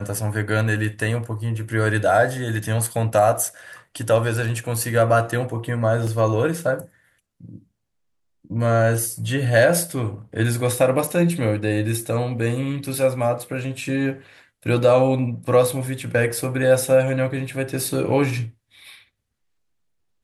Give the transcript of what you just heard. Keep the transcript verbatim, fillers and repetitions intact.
alimentação vegana ele tem um pouquinho de prioridade, ele tem uns contatos que talvez a gente consiga abater um pouquinho mais os valores, sabe? Mas de resto, eles gostaram bastante, meu. E daí eles estão bem entusiasmados pra gente, pra eu dar o próximo feedback sobre essa reunião que a gente vai ter so- hoje.